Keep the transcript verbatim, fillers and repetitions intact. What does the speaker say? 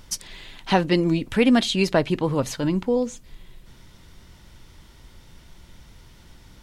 have been re- pretty much used by people who have swimming pools.